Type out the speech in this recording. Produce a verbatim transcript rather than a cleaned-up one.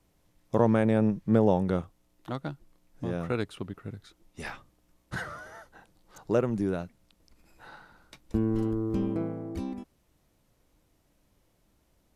Romanian milonga. Okay. Well, yeah. Critics will be critics. Yeah. Let them do that.